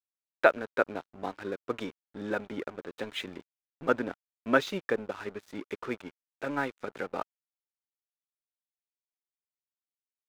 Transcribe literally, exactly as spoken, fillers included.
ꯇꯞꯅ ꯇꯞꯅ ꯃꯥꯡꯍꯜꯂꯛꯄꯒꯤ ꯂꯝꯕꯤ ꯑꯃꯗ ꯆꯪꯁꯤꯜꯂꯤ ꯃꯗꯨꯅ ꯃꯁꯤ ꯀꯟꯕ ꯍꯥꯏꯕꯁꯤ ꯑꯩꯈꯣꯏꯒꯤ ꯇꯉꯥꯏꯐꯗ꯭ꯔꯕ